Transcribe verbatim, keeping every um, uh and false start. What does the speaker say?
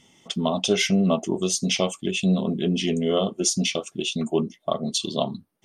mathematischen, naturwissenschaftlichen und ingenieurwissenschaftlichen Grundlagen zusammen.